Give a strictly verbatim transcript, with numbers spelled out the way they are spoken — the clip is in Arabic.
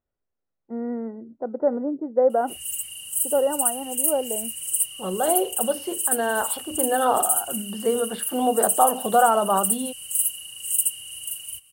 إمم، طب بتعمليه أنتِ إزاي بقى؟ في طريقة معيّنة ليه والّا إيه؟ والله بُصّي، أنا حتّة إن أنا زي ما باشوف إن هُم بيقطّعوا الخضار على بعضيه